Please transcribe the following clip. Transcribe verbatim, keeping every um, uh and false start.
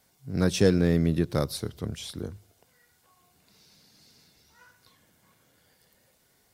начальная медитация в том числе.